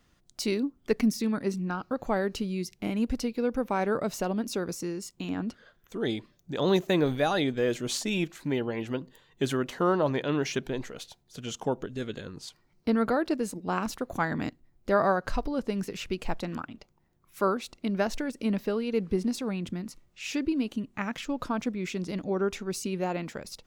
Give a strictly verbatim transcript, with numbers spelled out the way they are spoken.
Two, the consumer is not required to use any particular provider of settlement services. And three, the only thing of value that is received from the arrangement is a return on the ownership interest, such as corporate dividends. In regard to this last requirement, there are a couple of things that should be kept in mind. First, investors in affiliated business arrangements should be making actual contributions in order to receive that interest.